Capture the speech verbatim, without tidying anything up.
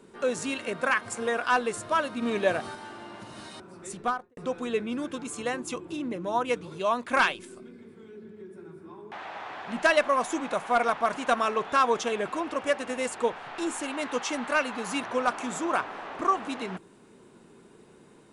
Özil e Draxler alle spalle di Müller. Si parte dopo il minuto di silenzio in memoria di Johan Cruyff. L'Italia prova subito a fare la partita, ma all'ottavo c'è il contropiede tedesco, inserimento centrale di Özil con la chiusura provvidenziale.